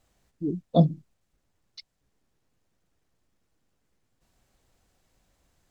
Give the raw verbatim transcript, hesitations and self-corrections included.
Giusto.